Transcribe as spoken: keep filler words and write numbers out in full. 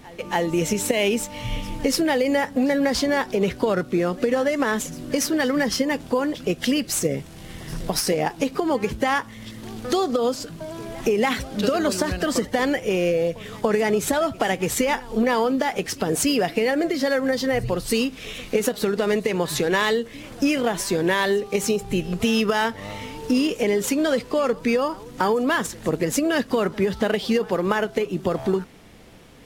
Al dieciséis, es una luna, una luna llena en Escorpio, pero además es una luna llena con eclipse. O sea, es como que está todos, el ast todos los astros están eh, organizados para que sea una onda expansiva. Generalmente ya la luna llena de por sí es absolutamente emocional, irracional, es instintiva. Y en el signo de Escorpio aún más, porque el signo de Escorpio está regido por Marte y por Plutón.